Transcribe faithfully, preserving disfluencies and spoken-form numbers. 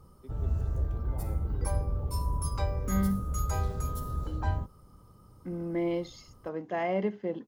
إمم. ماشي، طب أنت عارف ال